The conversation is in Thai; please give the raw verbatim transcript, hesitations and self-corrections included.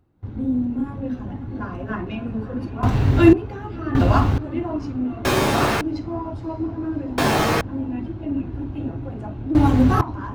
ดีมากเลยค่ะหลายหลายเมนูคือรู้สึกว่าเอ้ยไม่กล้าทานแต่ว่าพอได้ลองชิมแล้วคือชอบชอบมากๆเลยอะไรนะที่เป็นก๋วยเตี๋ยวก๋วยจั๊บยวนหรือเปล่าคะ